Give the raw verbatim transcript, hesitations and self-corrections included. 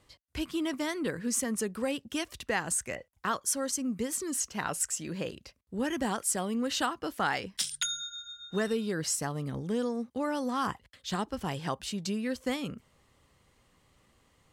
Picking a vendor who sends a great gift basket? Outsourcing business tasks you hate? What about selling with Shopify? Whether you're selling a little or a lot, Shopify helps you do your thing.